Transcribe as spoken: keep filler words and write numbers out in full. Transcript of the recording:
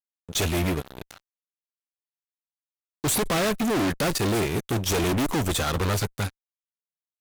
जलेबी बना लेता। उसने पाया कि वो उल्टा चले तो जलेबी को विचार बना सकता है।